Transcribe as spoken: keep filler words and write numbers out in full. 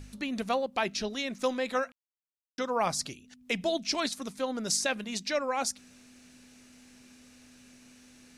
is being developed by Chilean filmmaker Jodorowsky. A bold choice for the film in the seventies, Jodorowsky